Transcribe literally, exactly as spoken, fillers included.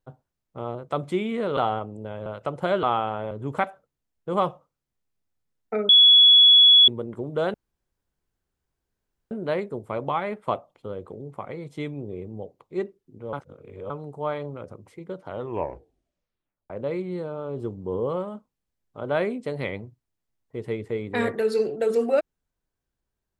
ờ, tâm trí là ờ, tâm thế là du khách, đúng không? Ừ. Thì mình cũng đến đấy cũng phải bái Phật, rồi cũng phải chiêm nghiệm một ít, rồi tham quan, rồi thậm chí có thể là tại đấy ờ, dùng bữa ở đấy chẳng hạn. thì thì thì À, đầu dùng đầu dùng bữa